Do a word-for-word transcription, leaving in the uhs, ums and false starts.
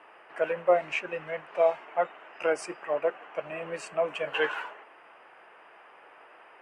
Kalimba initially made the Huck Tracy product; the name is now generic.